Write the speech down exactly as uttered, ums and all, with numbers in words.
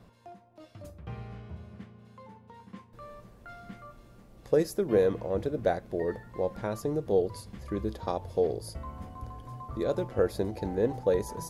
Place the rim onto the backboard while passing the bolts through the top holes. The other person can then place a